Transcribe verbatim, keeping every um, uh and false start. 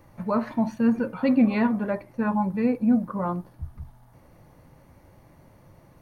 Voix française régulière de l'acteur anglais Hugh Grant.